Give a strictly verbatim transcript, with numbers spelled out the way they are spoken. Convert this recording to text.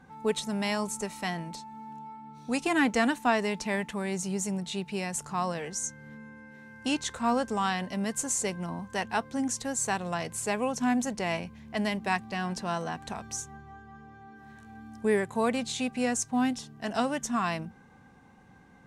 which the males defend. We can identify their territories using the G P S collars. Each collared line emits a signal that uplinks to a satellite several times a day and then back down to our laptops. We record each G P S point, and over time,